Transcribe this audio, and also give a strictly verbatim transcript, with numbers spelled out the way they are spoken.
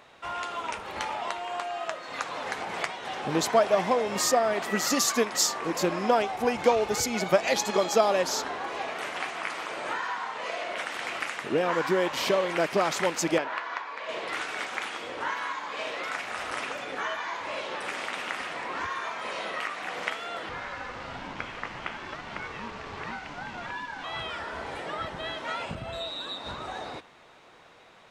And despite the home side's resistance, it's a ninth league goal this season for Esther Gonzalez. Real Madrid showing their class once again.